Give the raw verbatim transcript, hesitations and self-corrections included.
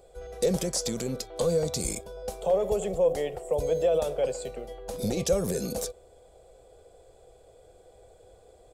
M Tech student I I T. Thorough coaching for GATE from Vidya Lankar Institute. Meet Arvind.